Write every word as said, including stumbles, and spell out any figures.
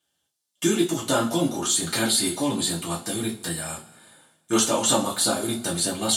Tyylipuhtaan konkurssin kärsii kolmisen tuhatta yrittäjää, joista osa maksaa yrittämisen laskun